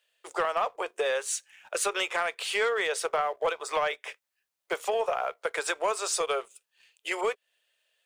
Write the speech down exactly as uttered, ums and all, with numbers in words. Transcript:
I've grown up with this, are suddenly kind of curious about what it was like before that, because it was a sort of, you would